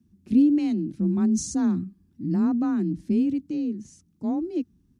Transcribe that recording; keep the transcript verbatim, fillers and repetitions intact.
krimen, romansa, laban, fairy tales, comic,